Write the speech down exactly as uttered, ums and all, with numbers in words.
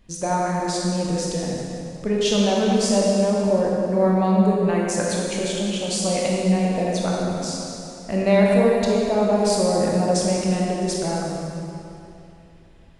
Thou angerest me this day. But it shall never be said in no court, nor among good knights, that Sir Tristram shall slay any knight that is weaponless. And therefore take thou thy sword, and let us make an end of this battle.